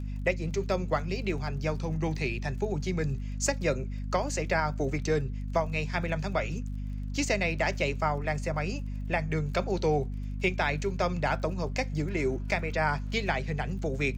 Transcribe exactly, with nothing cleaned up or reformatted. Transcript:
Đại diện Trung tâm Quản lý điều hành giao thông đô thị Thành phố Hồ Chí Minh xác nhận có xảy ra vụ việc trên vào ngày hai mươi lăm tháng bảy. Chiếc xe này đã chạy vào làn xe máy, làn đường cấm ô tô. Hiện tại, trung tâm đã tổng hợp các dữ liệu camera ghi lại hình ảnh vụ việc